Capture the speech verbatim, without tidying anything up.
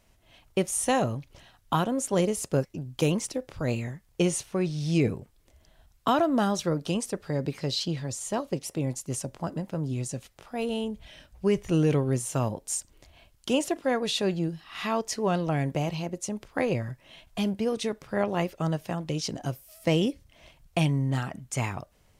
If so, Autumn's latest book, Gangster Prayer, is for you. Autumn Miles wrote Gangster Prayer because she herself experienced disappointment from years of praying with little results. Gangster Prayer will show you how to unlearn bad habits in prayer and build your prayer life on a foundation of faith and not doubt.